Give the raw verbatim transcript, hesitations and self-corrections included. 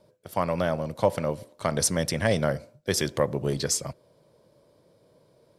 the final nail in the coffin of kind of cementing, hey, no, this is probably just uh,